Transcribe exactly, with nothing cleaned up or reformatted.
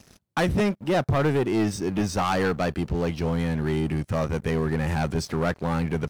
I think, yeah, part of it is a desire by people like Joy-Ann Reid, who thought that they were going to have this direct line to the